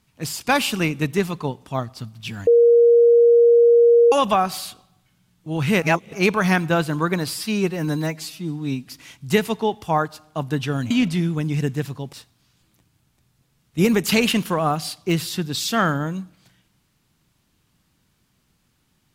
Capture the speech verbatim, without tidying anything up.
especially the difficult parts of the journey. All of us will hit, Abraham does, and we're going to see it in the next few weeks, difficult parts of the journey. What do you do when you hit a difficult? The invitation for us is to discern